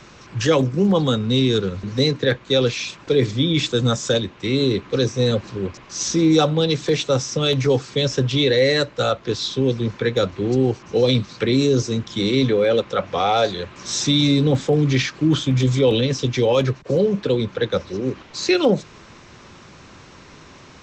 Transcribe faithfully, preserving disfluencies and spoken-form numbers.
de alguma maneira, dentre aquelas previstas na C L T, por exemplo, se a manifestação é de ofensa direta à pessoa do empregador ou à empresa em que ele ou ela trabalha, se não for um discurso de violência, de ódio contra o empregador, se não